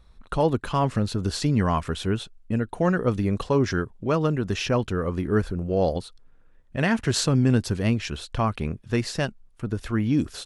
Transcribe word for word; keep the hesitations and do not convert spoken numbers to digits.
called a conference of the senior officers in a corner of the enclosure well under the shelter of the earthen walls, and after some minutes of anxious talking, they sent for the three youths.